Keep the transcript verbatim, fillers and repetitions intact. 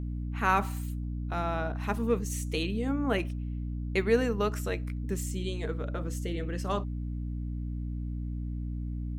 half uh half of a stadium. Like it really looks like the seating of, of a stadium, but it's all